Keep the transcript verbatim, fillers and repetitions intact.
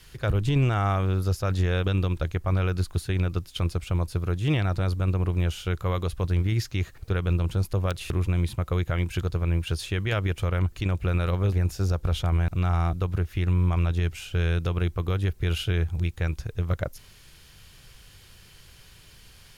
Opieka rodzinna, w zasadzie będą takie panele dyskusyjne dotyczące przemocy w rodzinie, natomiast będą również koła gospodyń wiejskich, które będą częstować różnymi smakołykami przygotowanymi przez siebie, a wieczorem kino plenerowe, więc zapraszamy na dobry film, mam nadzieję przy dobrej pogodzie w pierwszy weekend wakacji.